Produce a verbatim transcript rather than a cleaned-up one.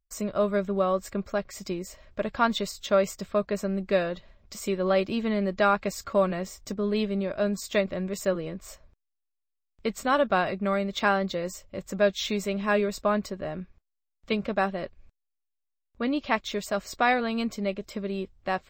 over the world's complexities, but a conscious choice to focus on the good, to see the light even in the darkest corners, to believe in your own strength and resilience. It's not about ignoring the challenges, it's about choosing how you respond to them. Think about it. When you catch yourself spiraling into negativity, that